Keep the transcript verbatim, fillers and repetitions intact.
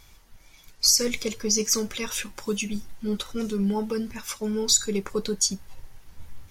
Seuls quelques exemplaires furent produits, montrant de moins bonnes performances que les prototypes.